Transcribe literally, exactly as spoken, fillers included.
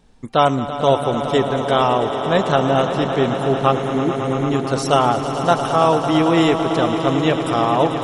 ตันต่อของเขตดังกล่าวในฐานะที่เป็นครูพักอยู่ยุทธศาสตร์นักข่าว บี โอ เอ ประจำทำเนียบขาว